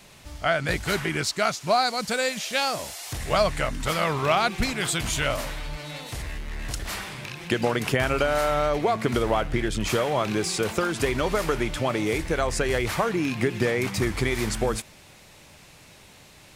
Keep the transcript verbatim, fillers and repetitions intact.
And they could be discussed live on today's show. Welcome to the Rod Peterson Show. Good morning, Canada. Welcome to the Rod Peterson Show on this uh, Thursday, November the twenty-eighth. And I'll say a hearty good day to Canadian sports